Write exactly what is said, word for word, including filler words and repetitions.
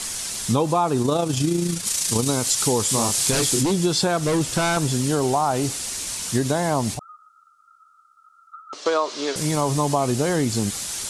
nobody loves you, when that's, of course, not the case. But you just have those times in your life, you're down. Felt, you know, you know, if nobody there, he's in